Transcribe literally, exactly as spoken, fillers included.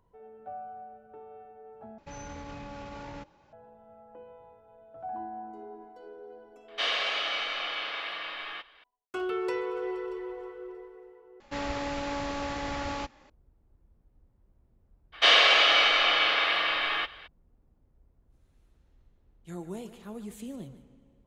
You're awake. How are you feeling?